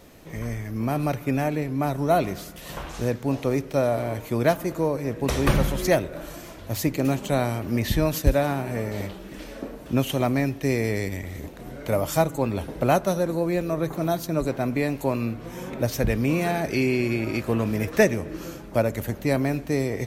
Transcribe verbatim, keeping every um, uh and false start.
eh, más marginales, más rurales, desde el punto de vista geográfico y desde el punto de vista social. Así que nuestra misión será eh, no solamente trabajar con las platas del gobierno regional, sino que también con la seremía y, y con los ministerios, para que efectivamente